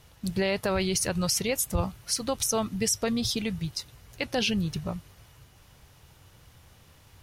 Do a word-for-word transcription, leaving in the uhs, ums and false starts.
Для этого есть одно средство с удобством без помехи любить — это женитьба.